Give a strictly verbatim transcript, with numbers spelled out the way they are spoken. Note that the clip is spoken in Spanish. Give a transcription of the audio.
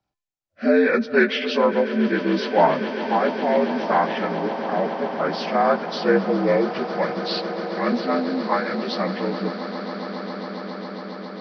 Hey, it's Paige DeSorbo from Giggly Squad. High-quality fashion without the price tag. Say hello to Quince. I'm sending high-end essentials with